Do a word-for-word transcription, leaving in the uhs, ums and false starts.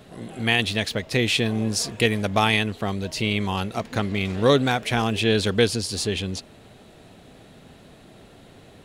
managing expectations, getting the buy-in from the team on upcoming roadmap challenges or business decisions.